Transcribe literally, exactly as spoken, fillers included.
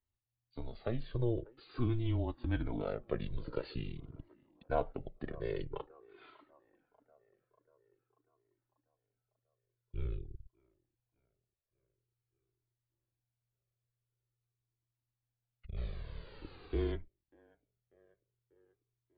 その最初の数人を集めるのがやっぱり難しいなと思ってるね、今。うん。うん。で、